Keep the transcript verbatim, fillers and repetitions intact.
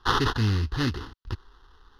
fifteen pending.